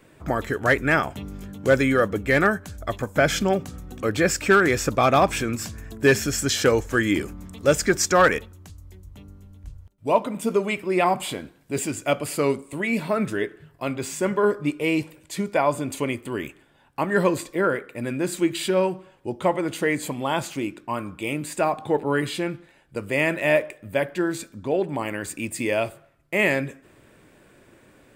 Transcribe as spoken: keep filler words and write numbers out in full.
market right now. Whether you're a beginner, a professional, or just curious about options, this is the show for you. Let's get started. Welcome to the Weekly Option. This is episode three hundred on December the eighth, two thousand twenty-three. I'm your host, Eric, and in this week's show, we'll cover the trades from last week on GameStop Corporation, the Van Eck Vectors Gold Miners E T F, and